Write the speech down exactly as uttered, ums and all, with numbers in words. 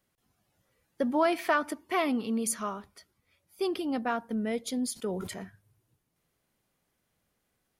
The boy felt a pang in his heart, thinking about the merchant's daughter.